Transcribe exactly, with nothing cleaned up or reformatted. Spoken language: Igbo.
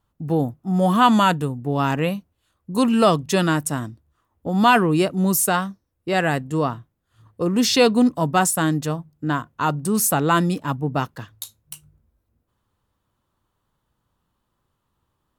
bụ Muhammadu Buhari, Goodluck Jonathan, Umaru Musa Yar'Adua, Olusegun Obasanjo na Abdulsalami Abubakar.